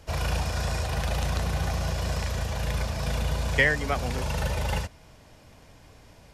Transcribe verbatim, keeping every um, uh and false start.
Karen, you might want to move.